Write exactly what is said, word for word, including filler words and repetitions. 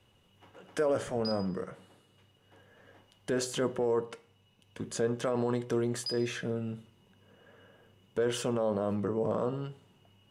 Telephone number. Test report to Central Monitoring Station. Personnel number one.